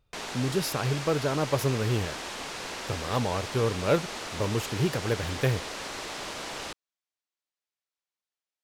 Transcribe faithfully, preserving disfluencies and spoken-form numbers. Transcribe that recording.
مجھے ساحل پر جانا پسند نہیں ہے۔ تمام عورتیں اور مرد بمشکل ہی کپڑے پہنتے ہیں۔